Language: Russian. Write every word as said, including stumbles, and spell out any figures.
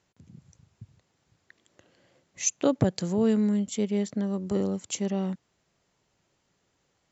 что по твоему интересного было вчера